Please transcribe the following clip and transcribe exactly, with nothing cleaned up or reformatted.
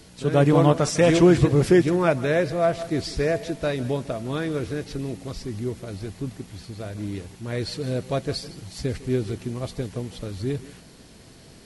O senhor daria uma nota sete de, hoje para o prefeito? De um a dez, eu acho que sete está em bom tamanho, a gente não conseguiu fazer tudo que precisaria, mas é, pode ter certeza que nós tentamos fazer